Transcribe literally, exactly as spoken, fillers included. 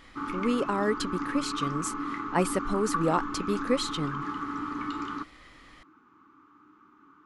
we are to be Christians, I suppose we ought to be Christian.